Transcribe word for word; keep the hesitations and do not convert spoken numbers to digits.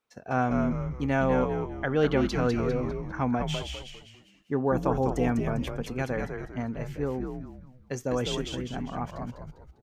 Um, you know, I really don't tell you how much you're worth a whole damn bunch put together, and I feel as though I should tell you that more often.